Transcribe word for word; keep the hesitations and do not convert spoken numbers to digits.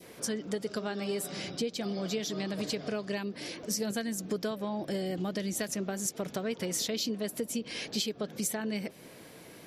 co dedykowane jest dzieciom, młodzieży, mianowicie program związany z budową, modernizacją bazy sportowej. To jest sześć inwestycji dzisiaj podpisanych.